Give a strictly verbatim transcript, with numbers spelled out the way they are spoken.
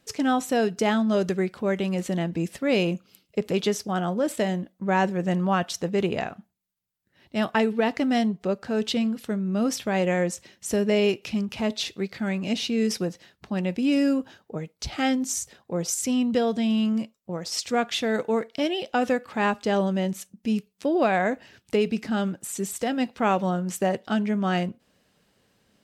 can also download the recording as an M P three if they just want to listen rather than watch the video. Now, I recommend book coaching for most writers so they can catch recurring issues with point of view or tense or scene building or structure or any other craft elements before they become systemic problems that undermine